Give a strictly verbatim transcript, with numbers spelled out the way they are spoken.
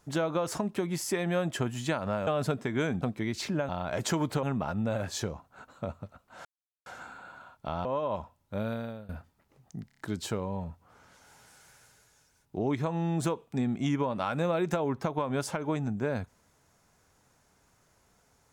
자가 성격이 세면 져주지 않아요. 중요한 선택은 성격이 신랑. 아, 애초부터 만나야죠. 아, 어, 에, 그렇죠. 오형섭님 이 번 아내 말이 다 옳다고 하며 살고 있는데